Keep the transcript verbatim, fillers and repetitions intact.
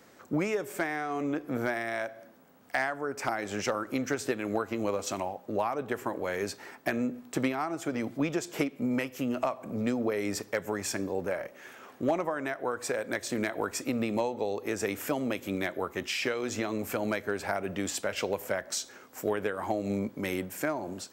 We have found that advertisers are interested in working with us in a lot of different ways, and to be honest with you, we just keep making up new ways every single day. One of our networks at Next New Networks, IndieMogul, is a filmmaking network. It shows young filmmakers how to do special effects for their homemade films.